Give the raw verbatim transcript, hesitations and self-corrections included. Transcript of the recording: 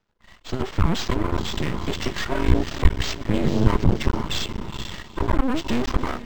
So the first thing I must do is to try and fix these navigations. And what I must do for that